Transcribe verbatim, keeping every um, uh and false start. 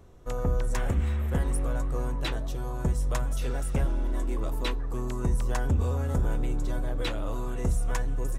Friends call account and a choice, but chill a scam, me not give a fuck who is wrong. Boy, them a big jagger, bro, all this man pussy